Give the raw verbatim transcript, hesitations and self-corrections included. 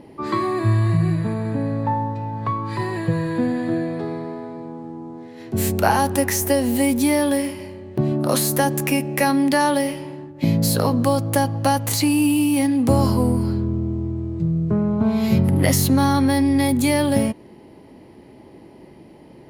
V pátek jste viděli ostatky, kam dali, sobota patří jen Bohu. Dnes máme neděli.